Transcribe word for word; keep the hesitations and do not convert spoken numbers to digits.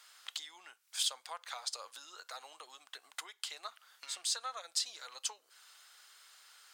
givende som podcaster at vide, at der er nogen derude, du ikke kender, mm. som sender dig en ti eller to